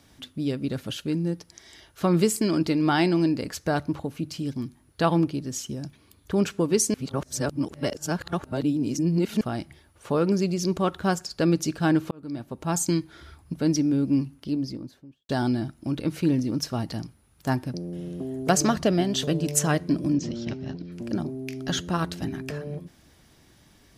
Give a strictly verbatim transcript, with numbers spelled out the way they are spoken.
wie er wieder verschwindet, vom Wissen und den Meinungen der Experten profitieren. Darum geht es hier. Tonspurwissen, wie doch sagt noch bei den Niffenfrei. Folgen Sie diesem Podcast, damit Sie keine Folge mehr verpassen. Und wenn Sie mögen, geben Sie uns fünf Sterne und empfehlen Sie uns weiter. Danke. Was macht der Mensch, wenn die Zeiten unsicher werden? Genau, er spart, wenn er kann.